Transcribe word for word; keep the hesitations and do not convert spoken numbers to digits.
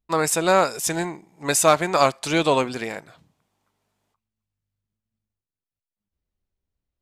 Ama mesela senin mesafeni de arttırıyor da olabilir yani.